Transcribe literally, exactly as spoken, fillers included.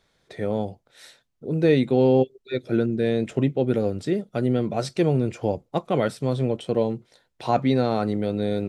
돼요. 근데 이거에 관련된 조리법이라든지 아니면 맛있게 먹는 조합, 아까 말씀하신 것처럼 밥이나 아니면은